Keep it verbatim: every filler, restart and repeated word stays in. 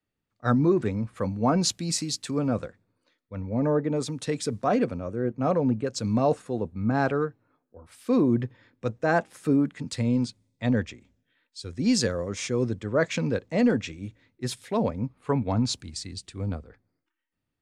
are moving from one species to another. When one organism takes a bite of another, it not only gets a mouthful of matter or food, but that food contains energy. So these arrows show the direction that energy is flowing from one species to another.